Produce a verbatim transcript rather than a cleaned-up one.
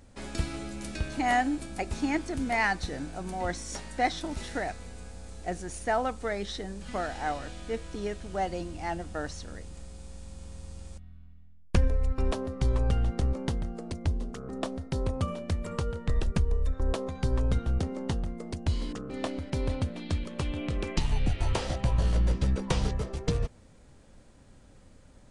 Ken, I can't imagine a more special trip as a celebration for our fiftieth wedding anniversary.